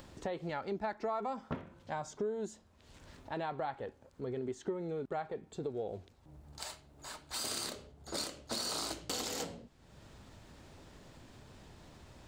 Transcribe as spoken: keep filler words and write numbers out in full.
taking our impact driver, our screws, and our bracket. We're going to be screwing the bracket to the wall.